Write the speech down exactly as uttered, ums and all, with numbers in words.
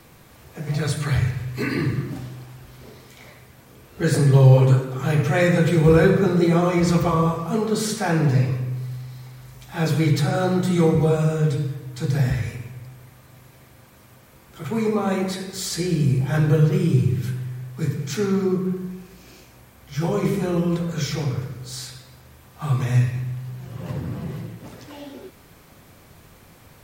Let me just pray. Risen Lord, I pray that you will open the eyes of our understanding as we turn to your word today, that we might see and believe with true, joy-filled assurance. Amen.